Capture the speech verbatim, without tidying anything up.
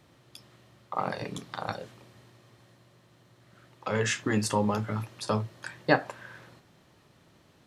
I'm at, I just reinstalled Minecraft, so yeah.